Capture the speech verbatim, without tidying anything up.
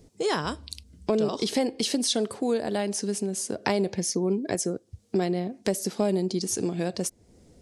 Ja, und doch. ich fänd, ich finde es schon cool, allein zu wissen, dass so eine Person, also meine beste Freundin, die das immer hört, dass